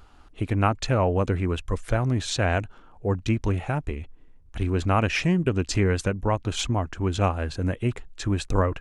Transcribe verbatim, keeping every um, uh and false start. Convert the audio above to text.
He could not tell whether he was profoundly sad or deeply happy, but he was not ashamed of the tears that brought the smart to his eyes and the ache to his throat.